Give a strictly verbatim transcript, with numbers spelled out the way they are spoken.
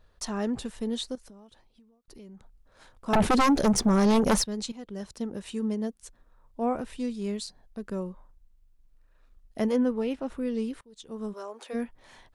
time to finish the thought, he walked in, confident and smiling as when she had left him a few minutes or a few years ago. And in the wave of relief which overwhelmed her